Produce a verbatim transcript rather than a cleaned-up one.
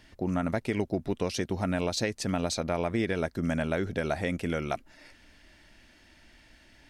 Kunnan väkiluku putosi tuhatseitsemänsataaviisikymmentäyksi henkilöllä.